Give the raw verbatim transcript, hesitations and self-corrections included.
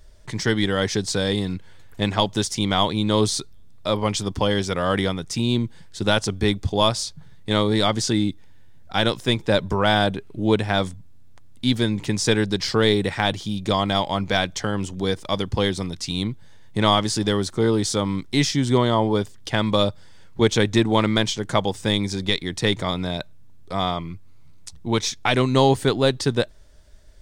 contributor, I should say, and, and help this team out. He knows a bunch of the players that are already on the team, so that's a big plus. You know, he obviously, I don't think that Brad would have even considered the trade had he gone out on bad terms with other players on the team. You know, obviously there was clearly some issues going on with Kemba, which I did want to mention a couple things to get your take on that, um, which I don't know if it led to the